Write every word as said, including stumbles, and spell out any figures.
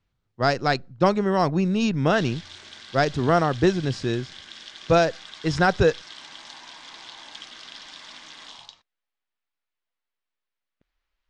right? Like, don't get me wrong. We need money, right, to run our businesses, but it's not the